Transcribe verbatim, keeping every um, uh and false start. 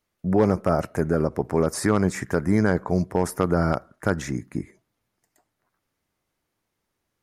Buona parte della popolazione cittadina è composta da tagiki.